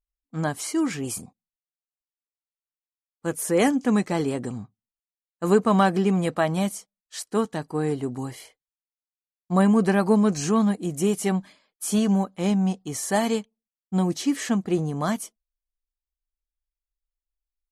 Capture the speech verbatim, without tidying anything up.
на всю жизнь. Пациентам и коллегам, вы помогли мне понять, что такое любовь. Моему дорогому Джону и детям Тиму, Эмми и Саре, научившим принимать